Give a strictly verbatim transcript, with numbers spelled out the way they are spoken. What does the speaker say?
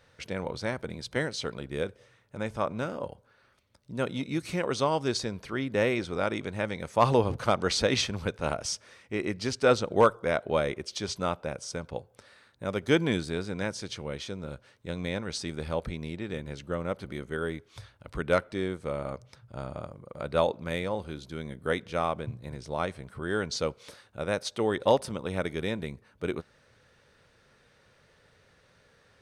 understand what was happening. His parents certainly did, and they thought, no, you know, you, you can't resolve this in three days without even having a follow-up conversation with us. It, it just doesn't work that way. It's just not that simple. Now, the good news is, in that situation, the young man received the help he needed and has grown up to be a very uh, productive uh, uh, adult male who's doing a great job in, in his life and career. And so uh, that story ultimately had a good ending, but it was